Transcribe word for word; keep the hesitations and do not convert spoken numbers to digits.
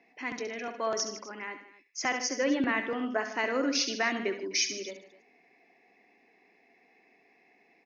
پنجره را باز می کند. سر و صدای مردم و فرار و شیون به گوش میره.